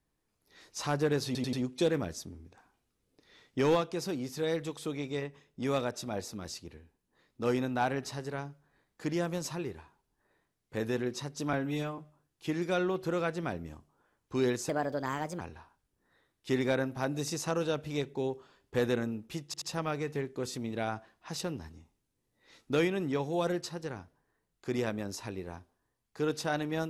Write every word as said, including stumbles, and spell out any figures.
사 절에서 육 절의 말씀입니다. 여호와께서 이스라엘 족속에게 이와 같이 말씀하시기를 너희는 나를 찾으라 그리하면 살리라. 베델을 찾지 말며 길갈로 들어가지 말며 브엘세바로도 나아가지 말라. 길갈은 반드시 사로잡히겠고 베델은 비참하게 될 것임이라 하셨나니 너희는 여호와를 찾으라 그리하면 살리라. 그렇지 않으면